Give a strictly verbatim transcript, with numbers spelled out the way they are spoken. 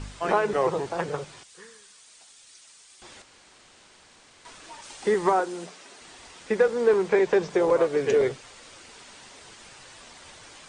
I know, I know. He runs. He doesn't even pay attention to whatever he's doing.